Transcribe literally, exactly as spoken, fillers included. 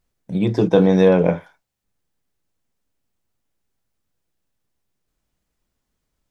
En YouTube también debe haber.